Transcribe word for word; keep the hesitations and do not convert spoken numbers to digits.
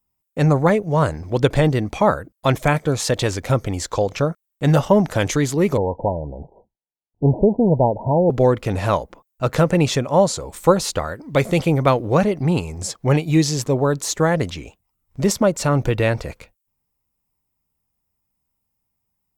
And the right one will depend in part on factors such as a company's culture and the home country's legal requirements. In thinking about how a board can help, a company should also first start by thinking about what it means when it uses the word strategy. This might sound pedantic.